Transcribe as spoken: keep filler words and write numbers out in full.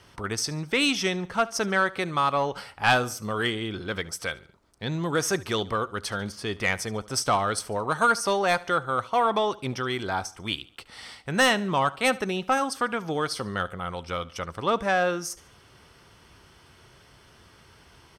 British Invasion cuts American model as Marie Livingston. And Marissa Gilbert returns to Dancing with the Stars for rehearsal after her horrible injury last week. And then Mark Anthony files for divorce from American Idol judge Jennifer Lopez.